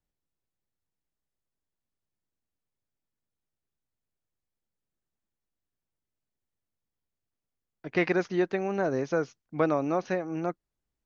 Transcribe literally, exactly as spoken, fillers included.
¿Qué crees que yo tengo una de esas? Bueno, no sé, no.